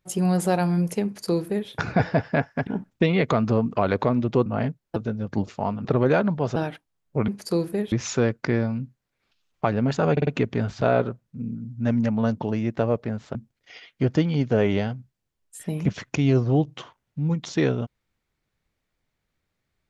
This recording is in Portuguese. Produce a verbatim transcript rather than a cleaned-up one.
Tinha um azar ao mesmo tempo, estou a ver? Sim, é quando, olha, quando estou, não é? Estou atendendo o telefone. Trabalhar não posso. Claro, Por estou a ver. isso é que, olha, mas estava aqui a pensar, hum, na minha melancolia, estava a pensar. Eu tenho a ideia que Sim. fiquei adulto muito cedo.